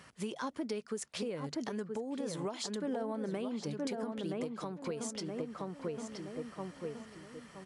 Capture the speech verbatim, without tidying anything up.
The upper deck was cleared, and the boarders rushed below on the main deck to complete their conquest.